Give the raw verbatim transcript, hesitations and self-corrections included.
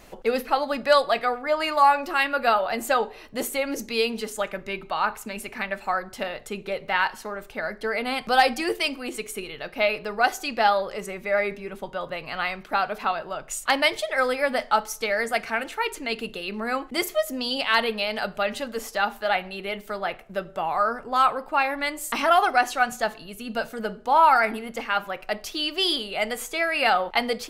It was probably built like a really long time ago. And so The Sims being just like a big box makes it kind of hard to, to get that sort of character in it. But I do think we succeeded, okay? The Rusty Bell is a very beautiful building and I am proud of how it looks. I mentioned earlier that upstairs I kind of tried to make a game room. This was me adding in a bunch of the stuff that I needed for like the bar lot requirements. I had all the restaurant stuff easy, but for the bar I needed to have like a T V and a stereo, and the